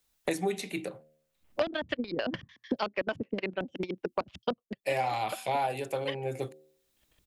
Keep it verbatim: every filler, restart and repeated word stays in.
Es muy chiquito. Un rastrillo, aunque no sé si hay un rastrillo en tu cuarto. Eh, ajá, yo también es lo que